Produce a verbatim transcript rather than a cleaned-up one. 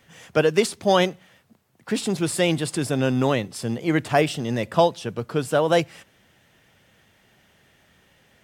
But at this point, Christians were seen just as an annoyance, an irritation in their culture because they, well, they